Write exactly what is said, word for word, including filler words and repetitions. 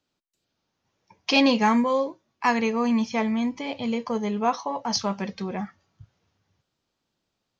Kenny Gamble agregó inicialmente el eco del bajo a su apertura.